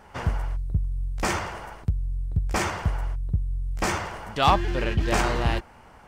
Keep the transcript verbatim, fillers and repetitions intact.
Добре,